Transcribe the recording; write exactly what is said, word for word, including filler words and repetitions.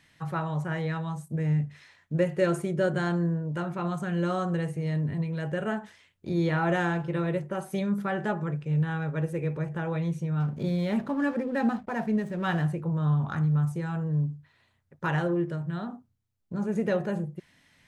famosa, digamos, de, de este osito tan, tan famoso en Londres y en, en Inglaterra. Y ahora quiero ver esta sin falta porque nada, me parece que puede estar buenísima. Y es como una película más para fin de semana, así como animación para adultos, ¿no? No sé si te gusta ese estilo.